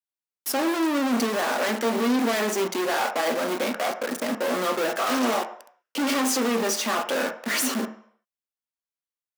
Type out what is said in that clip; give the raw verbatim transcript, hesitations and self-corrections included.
So many women do that, right? They read Why Does He Do That by Wendy Bancroft, for example, and they'll be like, oh, he has to read this chapter or something.